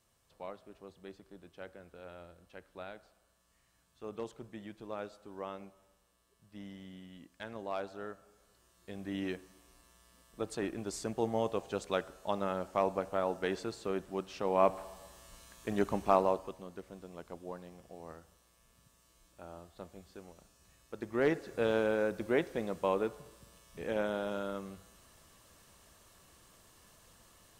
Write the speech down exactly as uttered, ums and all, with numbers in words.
sparse, which was basically the check and uh, check flags. So those could be utilized to run the analyzer in the, let's say, in the simple mode of just like on a file by file basis. So it would show up in your compile output, no different than like a warning or uh, something similar. But the great, uh, the great thing about it, um,